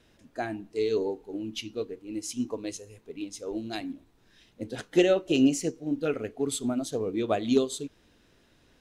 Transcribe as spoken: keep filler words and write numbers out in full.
o con un chico que tiene cinco meses de experiencia o un año. Entonces creo que en ese punto el recurso humano se volvió valioso.